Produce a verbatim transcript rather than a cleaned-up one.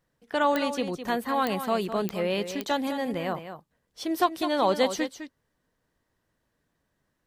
끌어올리지 못한 상황에서 이번 대회에 출전했는데요. 심석희는 어제 출